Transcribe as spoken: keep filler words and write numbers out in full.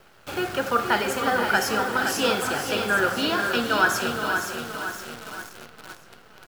Que fortalece la educación con ciencia, tecnología e innovación.